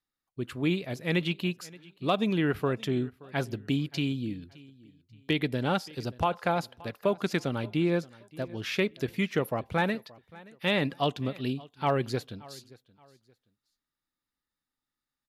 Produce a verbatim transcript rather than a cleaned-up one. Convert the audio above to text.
which we as Energy Geeks lovingly refer to as the B T U. Bigger Than Us is a podcast that focuses on ideas that will shape the future of our planet and ultimately our existence.